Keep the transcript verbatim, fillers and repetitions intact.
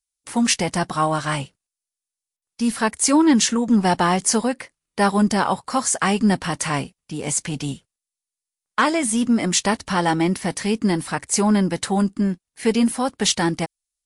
Pfungstädter Brauerei. Die Fraktionen schlugen verbal zurück, darunter auch Kochs eigene Partei, die S P D. Alle sieben im Stadtparlament vertretenen Fraktionen betonten, für den Fortbestand der